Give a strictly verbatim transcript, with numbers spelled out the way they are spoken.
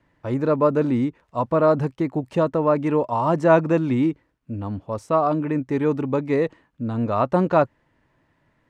ಹೈದ್ರಾಬಾದಲ್ಲಿ ಅಪರಾಧಕ್ಕೆ ಕುಖ್ಯಾತವಾಗಿರೋ ಆ ಜಾಗ್ದಲ್ಲಿ ನಮ್ ಹೊಸ ಅಂಗ್ಡಿನ್ ತೆರ್ಯೋದ್ರ್ ಬಗ್ಗೆ ನಂಗ್ ಆತಂಕ ಆಗ್ತಿದೆ.